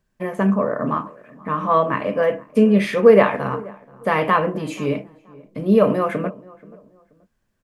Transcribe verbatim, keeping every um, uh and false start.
人三口人嘛，然后买一个经济实惠点儿的，在大温地区，你有没有什么